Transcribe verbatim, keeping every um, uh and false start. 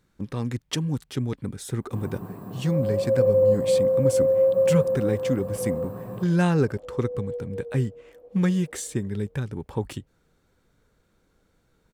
ꯈꯣꯡꯊꯥꯡꯒꯤ ꯆꯃꯣꯠ-ꯆꯃꯣꯠꯅꯕ ꯁꯔꯨꯛ ꯑꯃꯗ ꯌꯨꯝ ꯂꯩꯖꯗꯕ ꯃꯤꯑꯣꯏꯁꯤꯡ ꯑꯃꯁꯨꯡ ꯗ꯭ꯔꯒꯇ ꯂꯥꯏꯆꯨꯔꯕꯁꯤꯡꯕꯨ ꯂꯥꯜꯂꯒ ꯊꯣꯔꯛꯄ ꯃꯇꯝꯗ ꯑꯩ ꯃꯌꯦꯛ ꯁꯦꯡꯅ ꯂꯩꯇꯥꯗꯕ ꯐꯥꯎꯈꯤ ꯫